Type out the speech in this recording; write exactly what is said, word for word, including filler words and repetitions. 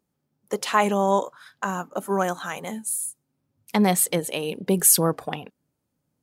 the title uh, of Royal Highness. And this is a big sore point.